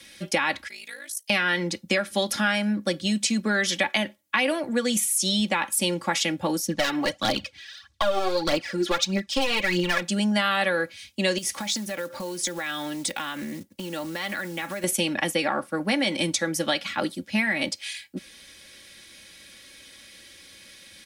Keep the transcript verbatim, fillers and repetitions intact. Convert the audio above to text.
dad creators and they're full-time like YouTubers. And I don't really see that same question posed to them with like, oh, like who's watching your kid? Or you not doing that? Or, you know, these questions that are posed around, um, you know, men are never the same as they are for women in terms of like how you parent.